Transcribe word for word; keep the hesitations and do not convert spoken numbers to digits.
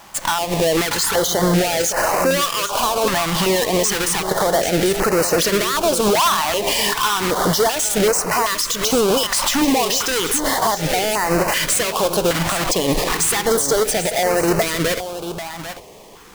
of the legislation was for our cattlemen here in the state of South Dakota and beef producers. And that is why um, just this past two weeks, two more states have banned cell cultivated protein. Seven states have already banned it.